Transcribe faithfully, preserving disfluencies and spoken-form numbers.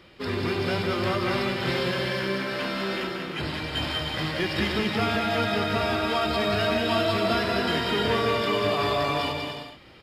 It's keeping time, just a time, watching them, watching back to make the world go round.